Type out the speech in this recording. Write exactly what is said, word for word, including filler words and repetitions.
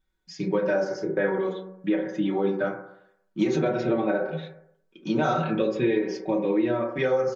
cincuenta, sesenta euros, viajes ida y vuelta, y eso que antes era más barato. Y nada, entonces cuando vi a- fui a Barcelona,